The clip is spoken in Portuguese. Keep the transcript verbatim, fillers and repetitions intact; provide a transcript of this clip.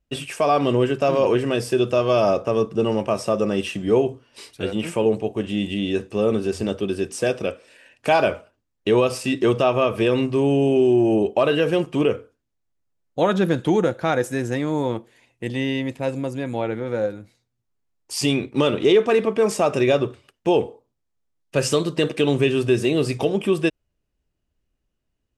Deixa eu te falar, mano. Hoje eu tava, Hum, hoje mais cedo eu tava, tava dando uma passada na H B O. A gente certo? falou um pouco de, de planos, de assinaturas, etcétera. Cara, eu assi, eu tava vendo Hora de Aventura. Hora de Aventura, cara, esse desenho, ele me traz umas memórias, viu, velho? Sim, mano. E aí eu parei pra pensar, tá ligado? Pô, faz tanto tempo que eu não vejo os desenhos e como que os